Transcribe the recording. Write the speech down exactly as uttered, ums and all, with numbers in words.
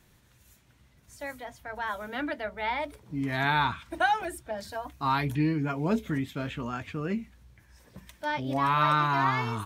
Served us for a while. Remember the red? Yeah. That was special. I do. That was pretty special, actually. But you wow. know what, you guys?